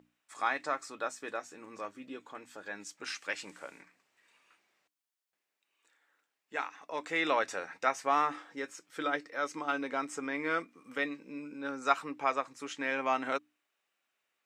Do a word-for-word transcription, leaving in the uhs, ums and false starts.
Freitag, sodass wir das in unserer Videokonferenz besprechen können. Ja, okay Leute, das war jetzt vielleicht erstmal eine ganze Menge. Wenn Sachen, ein paar Sachen zu schnell waren, hört